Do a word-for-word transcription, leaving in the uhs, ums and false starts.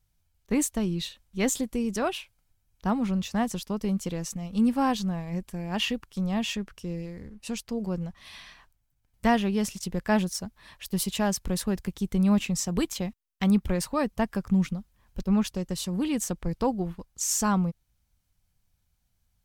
Ты стоишь. Если ты идешь, там уже начинается что-то интересное. И неважно, это ошибки, не ошибки, все что угодно. Даже если тебе кажется, что сейчас происходят какие-то не очень события, они происходят так, как нужно. Потому что это все выльется по итогу в самый